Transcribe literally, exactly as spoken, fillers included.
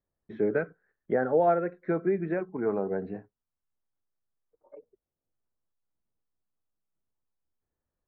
söyler. Yani o aradaki köprüyü güzel kuruyorlar bence.